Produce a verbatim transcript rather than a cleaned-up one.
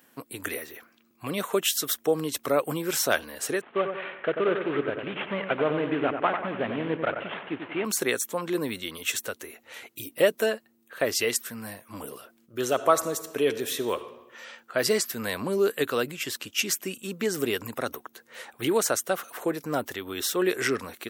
и грязи. Мне хочется вспомнить про универсальное средство, которое служит отличной, а главное безопасной заменой практически всем средствам для наведения чистоты. И это хозяйственное мыло. Безопасность прежде всего. Хозяйственное мыло – экологически чистый и безвредный продукт. В его состав входят натриевые соли жирных кислот,